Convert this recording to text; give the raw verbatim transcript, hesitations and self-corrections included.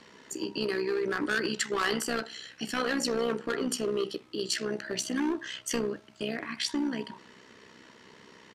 you know, you remember each one. So I felt it was really important to make each one personal. So they're actually like